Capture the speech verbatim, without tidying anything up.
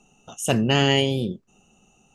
สันใน